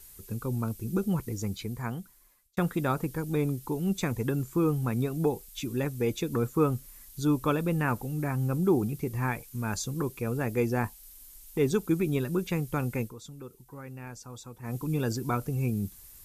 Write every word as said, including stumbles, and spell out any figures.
Cuộc tấn công mang tính bước ngoặt để giành chiến thắng. Trong khi đó thì các bên cũng chẳng thể đơn phương mà nhượng bộ chịu lép vế trước đối phương, dù có lẽ bên nào cũng đang ngấm đủ những thiệt hại mà xung đột kéo dài gây ra. Để giúp quý vị nhìn lại bức tranh toàn cảnh của xung đột Ukraine sau sáu tháng cũng như là dự báo tình hình